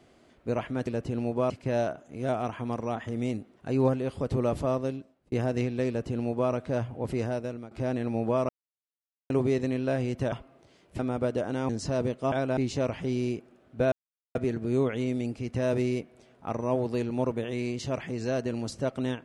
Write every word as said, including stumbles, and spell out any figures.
برحمتك المباركة يا أرحم الراحمين. أيها الإخوة الأفاضل، في هذه الليلة المباركة وفي هذا المكان المبارك بإذن الله تعالى كما بدأنا من سابقا في شرح باب البيوع من كتاب الروض المربع شرح زاد المستقنع